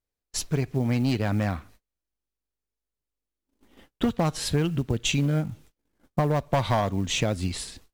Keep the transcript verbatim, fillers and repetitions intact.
spre pomenirea mea. Tot astfel, după cină, a luat paharul și a zis: